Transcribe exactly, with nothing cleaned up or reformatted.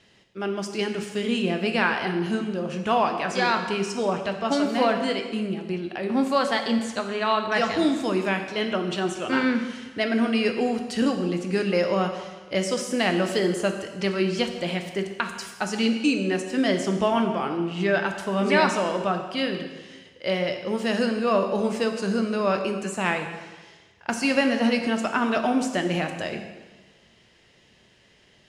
Man måste ju ändå föreviga en hundraårsdag. Alltså ja. det är svårt att bara hon så, får, nej, blir det inga bilder. Hon får så här, inte ska bli jag verkligen. Ja, hon får ju verkligen de känslorna. Mm. Nej, men hon är ju otroligt gullig och eh, så snäll och fin, så att det var ju jättehäftigt att, alltså det är en ynnest för mig som barnbarn ju, att få vara med ja. så och bara, gud, eh, hon får hundra år och hon får också hundra år, inte så här, alltså jag vet inte, det hade ju kunnat vara andra omständigheter.